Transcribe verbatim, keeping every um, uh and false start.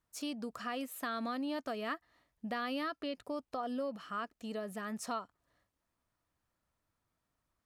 छी दुखाइ सामान्यतया दायाँ पेटको तल्लो भागतिर जान्छ।